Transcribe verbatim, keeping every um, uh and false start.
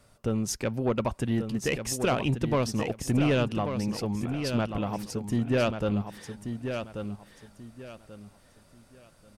den ska vårda batteriet den lite extra, batteriet inte bara sån här optimerad extra, laddning som, som Apple har haft sedan tidigare, att den, tidigare att den